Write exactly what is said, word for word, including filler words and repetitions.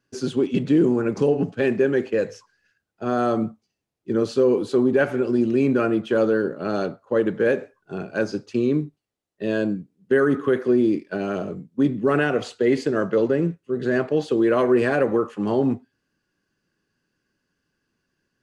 this is what you do when a global pandemic hits. Um, you know, so so we definitely leaned on each other uh, quite a bit uh, as a team, and very quickly uh, we'd run out of space in our building, for example. So we'd already had a work from home